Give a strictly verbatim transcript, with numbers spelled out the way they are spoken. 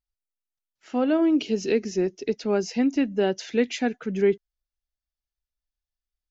Following his exit, it was hinted that Fletcher could return.